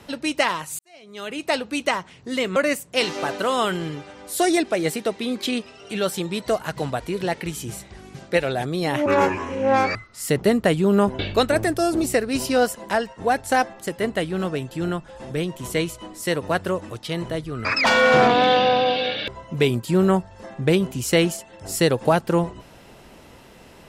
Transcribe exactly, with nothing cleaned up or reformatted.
Lupita, señorita Lupita, Lemur es el patrón. Soy el payasito Pinchi y los invito a combatir la crisis. Pero la mía, setenta y uno. Contraten todos mis servicios al WhatsApp setenta y uno veintiuno veintiséis cero cuatro ochenta y uno. veintiuno veintiséis cero cuatro